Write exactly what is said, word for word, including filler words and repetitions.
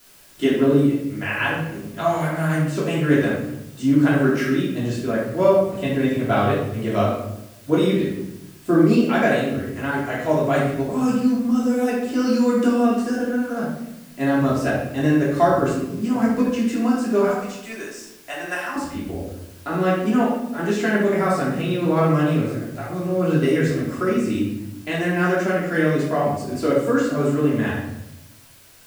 get really mad, and, oh my God, I'm so angry at them? Do you kind of retreat and just be like, well, I can't do anything about it, and give up? What do you do? For me, I got angry, and I, I called the bike people, oh, you mother, I kill your dogs, da, da, da, da. And I'm upset. And then the car person, you know, I booked you two months ago, how could you do this? And then the house people, I'm like, you know, I'm just trying to book a house, I'm paying you a lot of money, it was like a thousand dollars a day or something crazy, and then now they're trying to create all these problems. And so at first I was really mad.